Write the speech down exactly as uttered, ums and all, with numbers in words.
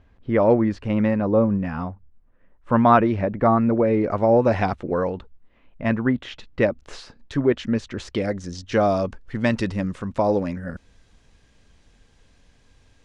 He always came in alone now, for Maudie had gone the way of all the half-world, and reached depths to which Mister Skaggs's job prevented him from following her.